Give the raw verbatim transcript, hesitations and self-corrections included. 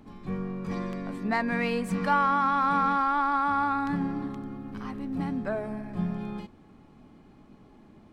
of memories gone. I remember